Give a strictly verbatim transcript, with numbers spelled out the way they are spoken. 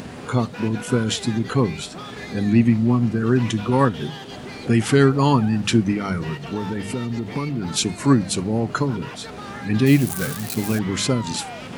cock rode fast to the coast, and leaving one therein to guard it, they fared on into the island, where they found abundance of fruits of all colors, and ate of them till they were satisfied.